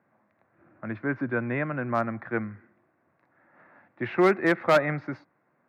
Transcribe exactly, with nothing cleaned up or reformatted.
Und ich will sie dir nehmen in meinem Grimm. Die Schuld Ephraims ist